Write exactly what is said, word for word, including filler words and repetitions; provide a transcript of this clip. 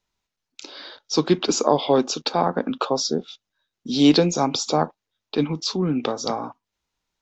So gibt es auch heutzutage in Kossiw jeden Samstag den Huzulen-Basar.